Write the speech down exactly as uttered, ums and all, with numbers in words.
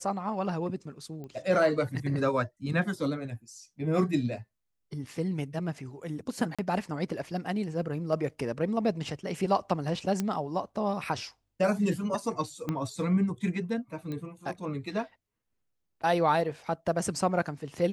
صنعة ولا هوبت من الأصول. ايه رايك بقى في الفيلم دوت؟ ينافس ولا ما ينافس بما يرضي الله؟ الفيلم ده ما فيه ال- بص انا بحب اعرف نوعيه الافلام انهي اللي زي ابراهيم الابيض كده. ابراهيم الابيض مش هتلاقي فيه لقطه ملهاش لازمه او لقطه حشو. تعرف ان الفيلم اصلا أص- مقصرين منه كتير جدا؟ تعرف ان الفيلم المفروض أ- اطول من كده؟ ايوه عارف، حتى باسم سمرة كان في الفيلم